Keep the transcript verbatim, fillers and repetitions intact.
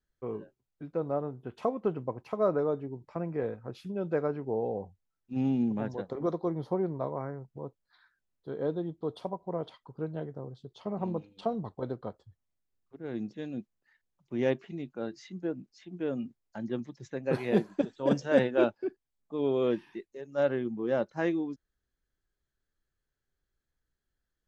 어, 일단 나는 이제 차부터 좀 바꿔. 차가 내가 지금 타는 게 한 십 년 돼가지고 음, 조금 뭐 맞아. 덜거덕거리는 소리는 나고, 아유, 뭐, 저 애들이 또 차 바꾸라 자꾸 그런 이야기다. 그래서 차는 한번, 음, 차는 바꿔야 될 것 같아. 그래, 이제는 브이아이피니까 신변, 신변 안전부터 생각해야지. 또 좋은 차애가, 그, 옛날에 뭐야, 타이거